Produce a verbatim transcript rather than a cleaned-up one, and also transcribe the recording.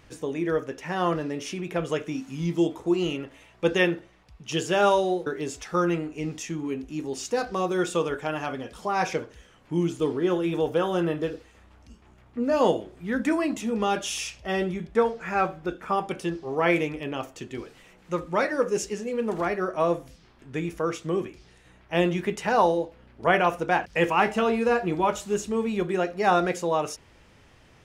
is the leader of the town, and then she becomes like the evil queen. But then Giselle is turning into an evil stepmother, so they're kind of having a clash of who's the real evil villain. And did no, you're doing too much, and you don't have the competent writing enough to do it. The writer of this isn't even the writer of the first movie, and you could tell right off the bat. If I tell you that and you watch this movie, you'll be like, yeah, that makes a lot of sense.